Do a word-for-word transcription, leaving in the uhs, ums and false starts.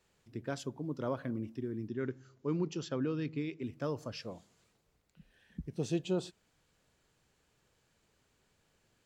En este caso, ¿cómo trabaja el Ministerio del Interior? Hoy mucho se habló de que el Estado falló. Estos hechos